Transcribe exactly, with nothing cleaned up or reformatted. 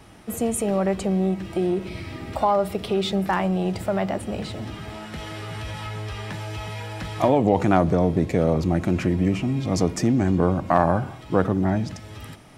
in order to meet the qualifications that I need for my designation. I love working at Bell because my contributions as a team member are recognized.